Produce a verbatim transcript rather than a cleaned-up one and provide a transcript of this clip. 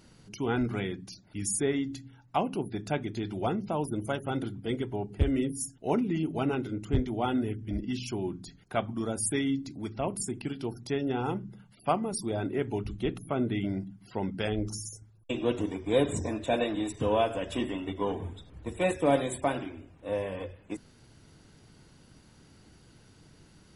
two hundred. He said out of the targeted one thousand five hundred bankable permits, only one hundred twenty-one have been issued. Kabudura said without security of tenure, farmers were unable to get funding from banks. We go to the gates and challenges towards achieving the goals. The first one is funding. Uh,